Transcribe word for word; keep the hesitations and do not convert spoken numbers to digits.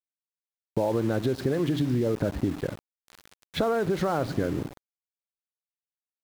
با آب نجس که نمیشه چیز دیگر رو تطهیر کرد. شرایطش رو عرض کردیم.